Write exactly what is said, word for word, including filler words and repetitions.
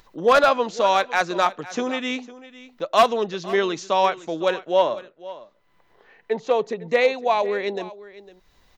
One of them saw it as an opportunity. The other one just merely saw it for what it was. And so today, while we're in the